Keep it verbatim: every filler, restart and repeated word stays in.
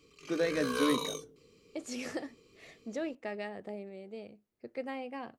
副題がジョイカ。え、違う。ジョイカが題名で、副題が